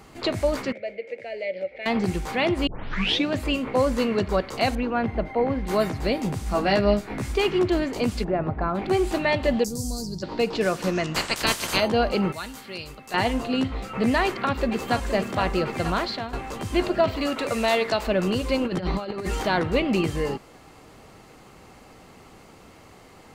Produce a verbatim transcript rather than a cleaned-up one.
Picture posted by Deepika led her fans into frenzy. She was seen posing with what everyone supposed was Vin. However, taking to his Instagram account, Vin cemented the rumors with a picture of him and Deepika together in one frame. Apparently, the night after the success party of Tamasha, Deepika flew to America for a meeting with the Hollywood star Vin Diesel.